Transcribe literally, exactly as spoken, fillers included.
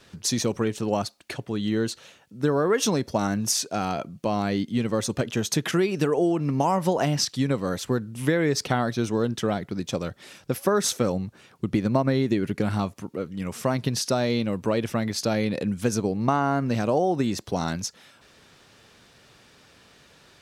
C C L Parade for the last couple of years. There were originally plans uh, by Universal Pictures to create their own Marvel-esque universe where various characters were interact with each other. The first film would be The Mummy. They were going to have, you know, Frankenstein or Bride of Frankenstein, Invisible Man. They had all these plans.